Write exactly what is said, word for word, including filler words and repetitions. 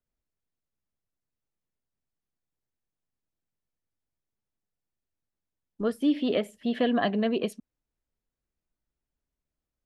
بصي، في اس في فيلم اجنبي اسمه